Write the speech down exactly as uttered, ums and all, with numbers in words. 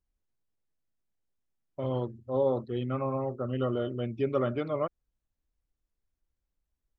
Oh, oh, ok, no, no, no, Camilo, le- lo entiendo, lo entiendo, ¿no?